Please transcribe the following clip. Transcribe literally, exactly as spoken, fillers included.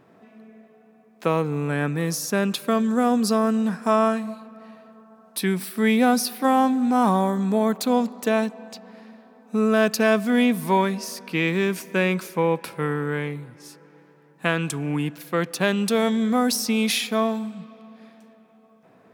The Lamb is sent from realms on high to free us from our mortal debt. Let every voice give thankful praise and weep for tender mercy shown.